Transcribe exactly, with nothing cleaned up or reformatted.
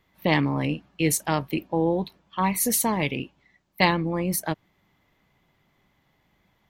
family is of the old high society families of